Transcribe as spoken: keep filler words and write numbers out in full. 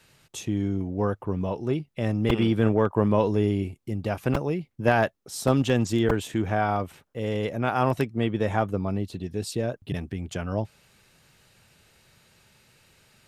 to work remotely and maybe even work remotely indefinitely, that some Gen Zers who have a, and I don't think maybe they have the money to do this yet, again, being general,